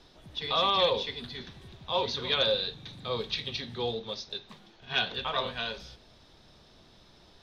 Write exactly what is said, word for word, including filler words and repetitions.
Chicken oh. shoot two and chicken two. Oh, chicken so we gotta. Oh, chicken shoot gold must. It, yeah, it probably know. has.